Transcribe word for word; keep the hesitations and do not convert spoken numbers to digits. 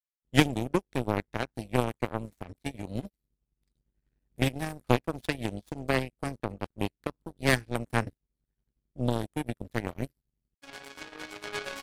Dân Chủ Đức kêu gọi trả tự do cho ông Phạm Chí Dũng. Việt Nam khởi công xây dựng sân bay quan trọng đặc biệt cấp quốc gia Long Thành. Mời quý vị cùng theo dõi.